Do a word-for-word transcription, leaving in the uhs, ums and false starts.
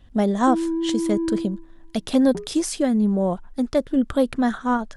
"My love," she said to him, "I cannot kiss you any more, and that will break my heart.